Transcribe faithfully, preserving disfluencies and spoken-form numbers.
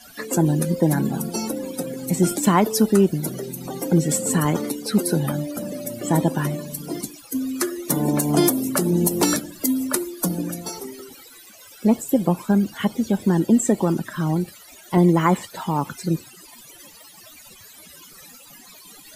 sondern miteinander. Es ist Zeit zu reden und es ist Zeit zuzuhören. Sei dabei. Letzte Woche hatte ich auf meinem Instagram-Account einen Live-Talk zu dem